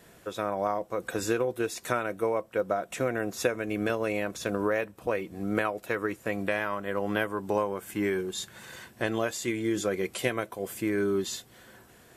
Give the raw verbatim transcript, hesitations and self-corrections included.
horizontal output, because it'll just kind of go up to about two hundred seventy milliamps in red plate and melt everything down. It'll never blow a fuse unless you use like a chemical fuse